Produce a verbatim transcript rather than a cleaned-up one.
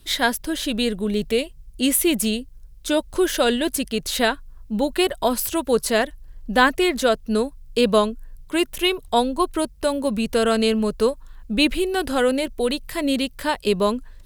স্বাস্থ্যশিবিরগুলিতে ECG, চক্ষু শল্যচিকিৎসা, বুকের অস্ত্রোপচার, দাঁতের যত্ন এবং কৃত্রিম অঙ্গপ্রত্যঙ্গ বিতরণের মতো বিভিন্ন ধরনের পরীক্ষা নিরীক্ষা এবং